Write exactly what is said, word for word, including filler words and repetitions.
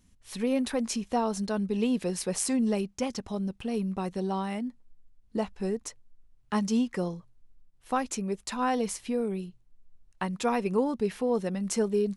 Three and twenty thousand unbelievers were soon laid dead upon the plain by the lion, leopard, and eagle, fighting with tireless fury, and driving all before them until the